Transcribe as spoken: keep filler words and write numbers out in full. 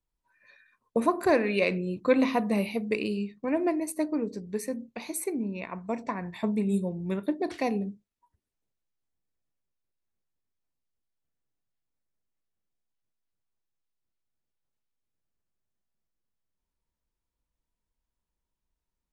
بفكر يعني كل حد هيحب ايه، ولما الناس تاكل وتتبسط بحس اني عبرت عن حبي ليهم من غير ما اتكلم.